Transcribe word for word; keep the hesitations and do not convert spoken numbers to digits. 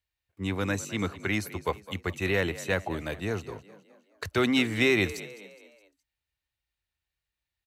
невыносимых приступов и потеряли всякую надежду, кто не верит